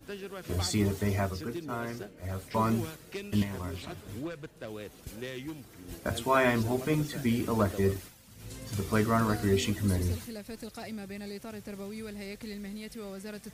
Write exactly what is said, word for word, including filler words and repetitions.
You see that they have a good time, they have fun, and they learn something. That's why I'm hoping to be elected to the Playground Recreation Committee.